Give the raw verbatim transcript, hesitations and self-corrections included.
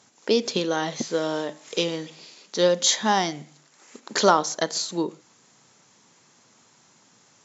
Betty lies uh, in the Chinese class at school.